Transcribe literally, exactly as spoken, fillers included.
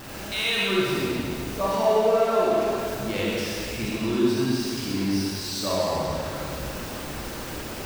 Everything. The whole world. Yet he loses his soul.